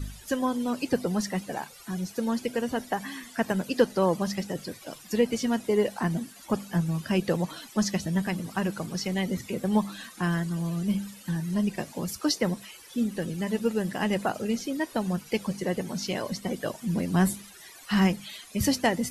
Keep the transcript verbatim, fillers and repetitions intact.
質問の意図ともしかしたら、あの、質問してくださった方の意図と、もしかしたらちょっとずれてしまっている、あの、こあの回答も、もしかしたら中にもあるかもしれないですけれども、あのね、あの何かこう少しでもヒントになる部分があれば嬉しいなと思って、こちらでもシェアをしたいと思います。はい。えそしたらです